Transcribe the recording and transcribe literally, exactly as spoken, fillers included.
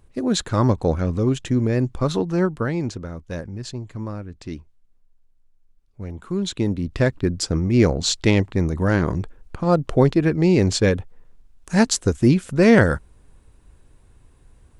It was comical how those two men puzzled their brains about that missing commodity. When Coonskin detected some meal stamped in the ground, Pod pointed at me and said, "That's the thief there."